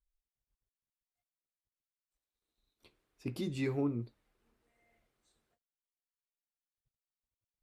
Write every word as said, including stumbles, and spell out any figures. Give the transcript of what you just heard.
C'est qui Ji-hoon?